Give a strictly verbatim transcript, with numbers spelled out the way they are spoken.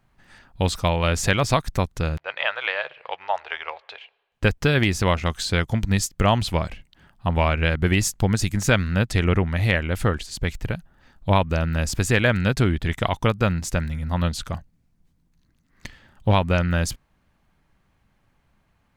og skal selv ha sagt at den ene ler og den andre gråter. Dette viser hva slags komponist Brahms var. Han var bevisst på musikkens evne til å romme hele følelsesspektret, og hadde en spesiell evne til å uttrykke akkurat den stemningen han ønsket. Og hadde en